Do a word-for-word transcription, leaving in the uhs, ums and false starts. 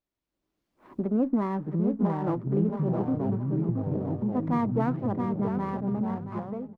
Dnes nás dnes nás taká ďalšia významná a veľká